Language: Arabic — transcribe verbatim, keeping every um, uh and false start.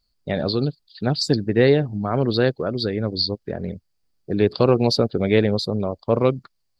يعني اظن في نفس البدايه هم عملوا زيك وقالوا زينا بالظبط. يعني اللي يتخرج مثلا في مجالي، مثلا لو اتخرج